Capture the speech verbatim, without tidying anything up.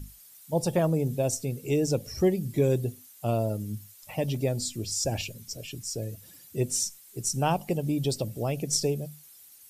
multifamily investing is a pretty good um, hedge against recessions, I should say. It's it's not going to be just a blanket statement.